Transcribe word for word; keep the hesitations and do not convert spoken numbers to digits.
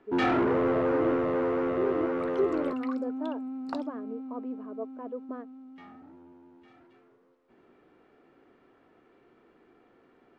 आउँदछ जब हामी अभिभावकका रूपमा